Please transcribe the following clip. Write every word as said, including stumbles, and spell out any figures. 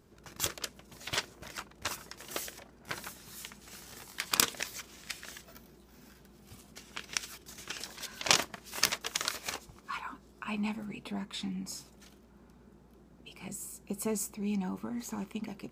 I don't, I never read directions because it says three and over, so I think I could